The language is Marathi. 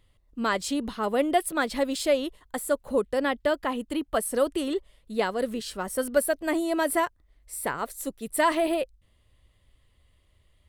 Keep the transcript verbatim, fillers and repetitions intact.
माझी भावंडंच माझ्याविषयी असं खोटंनाटं काहीतरी पसरवतील यावर विश्वासच बसत नाहीये माझा. साफ चुकीचं आहे हे.